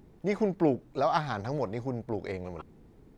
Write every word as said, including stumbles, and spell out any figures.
นี่คุณปลูกแล้วอาหารทั้งหมดนี่คุณปลูกเองเลยหมด